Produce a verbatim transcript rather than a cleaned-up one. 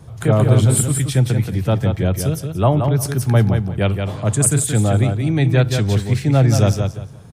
că angajăm suficientă lichiditate în piață la un preț cât mai bun. Iar aceste scenarii, imediat ce vor fi finalizate